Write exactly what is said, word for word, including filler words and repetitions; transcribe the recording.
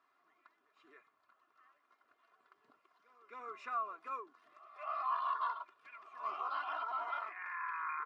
Yeah. Go, Charlotte, go!